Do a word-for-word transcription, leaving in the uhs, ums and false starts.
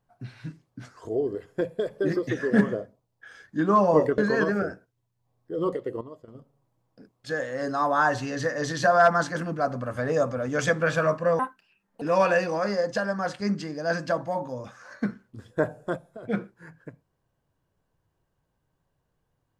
Joder, Y, eso sí que mola. y luego, Porque te ese, conoce. dime. Es lo que te conoce, ¿no? Sí, no, va, sí, ese, ese sabe además que es mi plato preferido, pero yo siempre se lo pruebo y luego le digo, oye, échale más kimchi, que le has echado poco.